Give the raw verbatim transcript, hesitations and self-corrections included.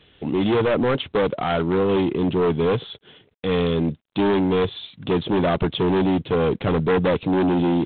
media that much, but I really enjoy this, and doing this gives me the opportunity to kind of build that community